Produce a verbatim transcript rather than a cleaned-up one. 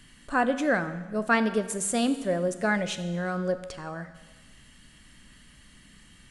Potted your own, you'll find it gives the same thrill as garnishing your own lip tower.